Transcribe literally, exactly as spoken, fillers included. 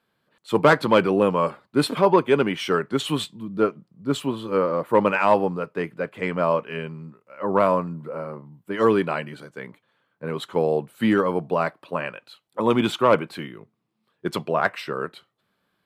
So back to my dilemma. This Public Enemy shirt. This was the this was uh, from an album that they that came out in around uh, the early nineties, I think, and it was called "Fear of a Black Planet." And let me describe it to you. It's a black shirt.